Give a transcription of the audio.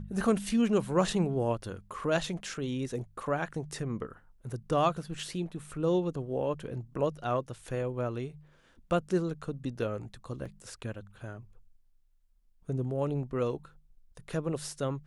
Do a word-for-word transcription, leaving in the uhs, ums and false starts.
In the confusion of rushing water, crashing trees and crackling timber, and the darkness which seemed to flow with the water and blot out the fair valley, but little could be done to collect the scattered camp. When the morning broke, the cabin of Stump